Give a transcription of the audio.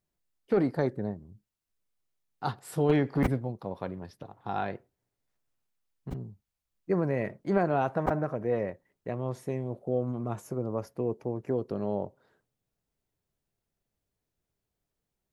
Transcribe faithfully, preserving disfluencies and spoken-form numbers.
距離書いてないの？あ、そういうクイズ本かわかりました。はい。うん。でもね、今の頭の中で山手線をこうまっすぐ伸ばすと東京都の